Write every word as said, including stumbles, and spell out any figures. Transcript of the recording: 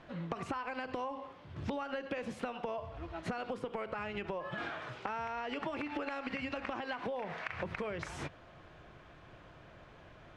Bagsakan na to, two hundred pesos lang po. Sana po supportahan niyo po. Ah, uh, yung pong hit po namin dyan, yung Nagmahal Ako, of course.